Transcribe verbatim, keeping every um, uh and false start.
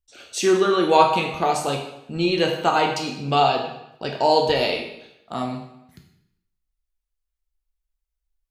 So you're literally walking across like knee to thigh deep mud like all day. Um,